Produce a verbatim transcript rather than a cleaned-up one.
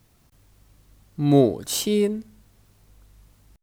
母亲